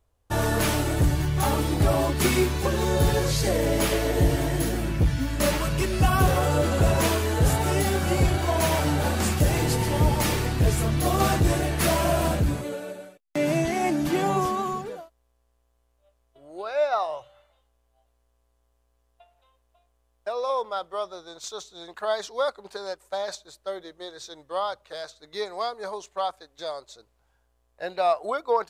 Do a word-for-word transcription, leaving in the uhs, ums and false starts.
Well, hello, my brothers and sisters in Christ. Welcome to that fastest thirty minutes in broadcast. Again, well, I'm your host, Prophet Johnson. And uh, we're going